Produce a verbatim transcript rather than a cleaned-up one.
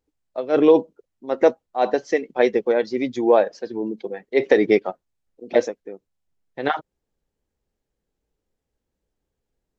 अगर लोग मतलब आदत से भाई देखो यार, ये भी जुआ है सच बोलूं तो, मैं एक तरीके का तुम कह सकते हो, है ना।